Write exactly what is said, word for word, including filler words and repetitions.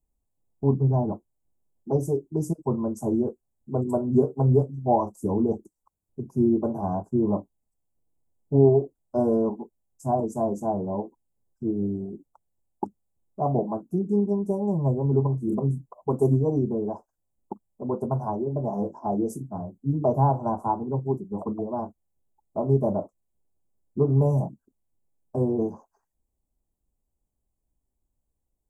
พูดไม่ได้หรอกไม่ใช่ไม่ใช่คนมันใช้เยอะมันมันเยอะมันเยอะพอเขียวเลยคือปัญหาคือแบบผู้เออใช่ใช่ใช่แล้วคือระบบมันจริงจริงแจ้งแจ้งยังไงก็ไม่รู้บางทีบางบทจะดีก็ดีเลยนะแต่บทจะปัญหาเยอะปัญหาหายเยอะสิบหายยิ่งไปถ้าธนาคารนี่ไม่ต้องพูดถึงเลยคนเยอะมากแล้วมีแต่แบบรุ่นแม่เออ